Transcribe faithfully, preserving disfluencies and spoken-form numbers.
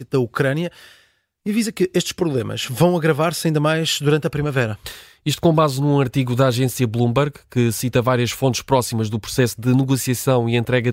da Ucrânia e avisa que estes problemas vão agravar-se ainda mais durante a primavera. Isto com base num artigo da agência Bloomberg, que cita várias fontes próximas do processo de negociação e entrega